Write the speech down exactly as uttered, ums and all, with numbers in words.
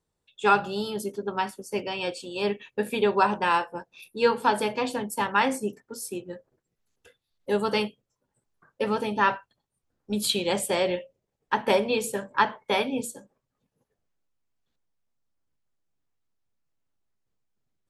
joguinhos e tudo mais pra você ganhar dinheiro. Meu filho, eu guardava. E eu fazia questão de ser a mais rica possível. Eu vou, ten- eu vou tentar. Mentira, é sério. Até nisso, até nisso.